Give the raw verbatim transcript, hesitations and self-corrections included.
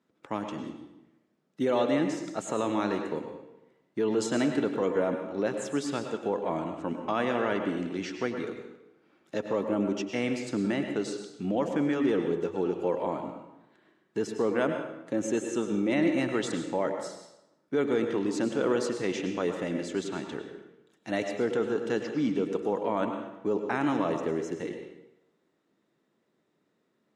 Progeny. Dear audience, Assalamu alaikum. You're listening to the program Let's Recite the Quran from I R I B English Radio, a program which aims to make us more familiar with the Holy Quran. This program consists of many interesting parts. We are going to listen to a recitation by a famous reciter. An expert of the tajweed of the Quran will analyze the recitation.